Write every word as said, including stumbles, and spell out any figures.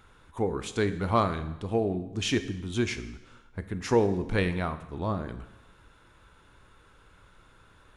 Cora stayed behind to hold the ship in position and control the paying out of the line.